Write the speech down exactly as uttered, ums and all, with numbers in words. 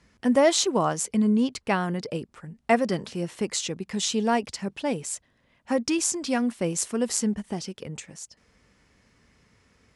And there she was, in a neat gown and apron, evidently a fixture because she liked her place, her decent young face full of sympathetic interest.